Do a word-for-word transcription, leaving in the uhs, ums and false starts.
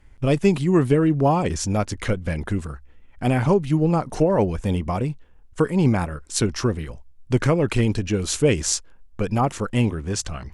But I think you were very wise not to cut Vancouver, and I hope you will not quarrel with anybody for any matter so trivial. The color came to Joe's face, but not for anger this time.